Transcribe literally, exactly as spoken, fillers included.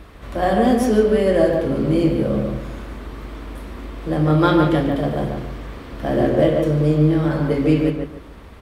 Para subir a tu nido, la mamá me cantaba, para ver tu niño donde vive.